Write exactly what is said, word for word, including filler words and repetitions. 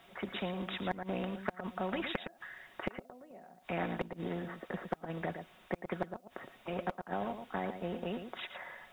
to change my name from Alicia to Aaliyah, and they use a spelling that they developed, A L L I A H.